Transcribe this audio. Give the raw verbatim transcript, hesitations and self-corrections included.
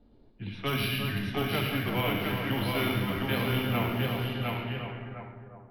Il s'agit d'une cathédrale du diocèse de Berlin.